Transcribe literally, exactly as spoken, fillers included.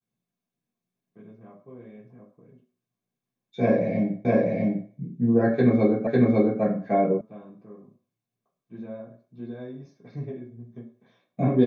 Pero se va a poder, se va a poder. Sí, sí. Vea que no sale, que no sale tan caro. No tanto. Yo ya, yo ya he visto.